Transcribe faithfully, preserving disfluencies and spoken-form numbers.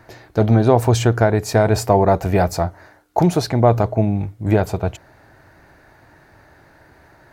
dar Dumnezeu a fost Cel care ți-a restaurat viața. Cum s-a schimbat acum viața ta?